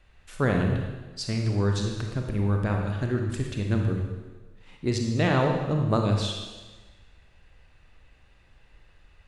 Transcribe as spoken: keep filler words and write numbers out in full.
Friend, saying the words as if the company were about a hundred and fifty in number, is now among us.